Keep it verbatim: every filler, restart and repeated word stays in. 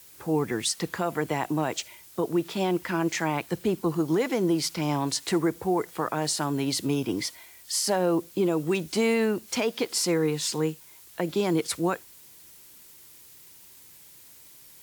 porters to cover that much, but we can contract the people who live in these towns to report for us on these meetings. So, you know, we do take it seriously. Again, it's what